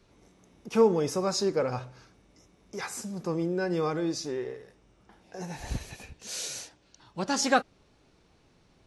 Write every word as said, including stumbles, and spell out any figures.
今日も忙しいから休むとみんなに悪いし。私が